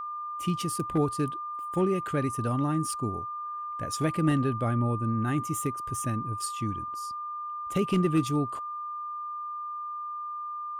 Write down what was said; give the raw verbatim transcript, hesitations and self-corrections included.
teacher-supported, fully accredited online school that's recommended by more than ninety-six percent of students. Take individual